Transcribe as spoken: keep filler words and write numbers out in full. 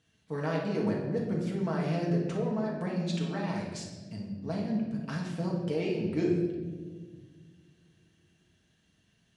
For an idea went ripping through my head that tore my brains to rags, and bland, but I felt gay and good.